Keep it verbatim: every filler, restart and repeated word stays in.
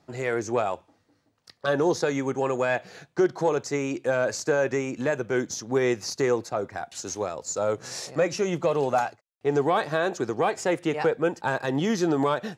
here as well. And also you would want to wear good quality, uh, sturdy leather boots with steel toe caps as well. So yeah. make sure you've got all that in the right hands with the right safety yeah. equipment uh, and using them right.